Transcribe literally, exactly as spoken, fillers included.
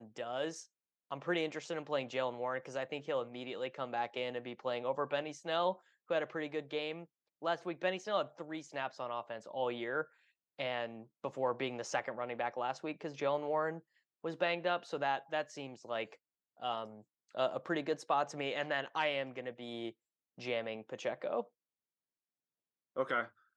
does, I'm pretty interested in playing Jaylen Warren because I think he'll immediately come back in and be playing over Benny Snell, who had a pretty good game last week. Benny Snell had three snaps on offense all year, and before being the second running back last week because Jaylen Warren was banged up. So that that seems like um, a, a pretty good spot to me. And then I am going to be jamming Pacheco. Okay.